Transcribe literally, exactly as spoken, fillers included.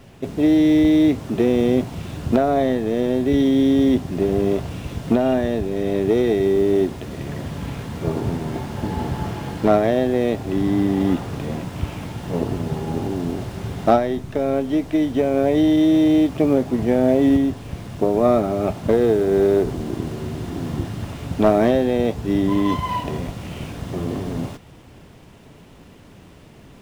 Re de nai re re de nai re re de nai re re de ai ka jiki jai tume ku jai pava he nai re re